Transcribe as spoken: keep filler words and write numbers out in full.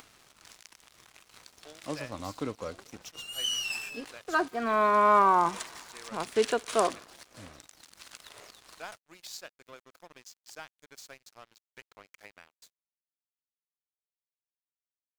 あずささんの握力はいくつ？いくつだっけなぁ。忘れちゃった。That reset the global economies exactly the same time as Bitcoin came out.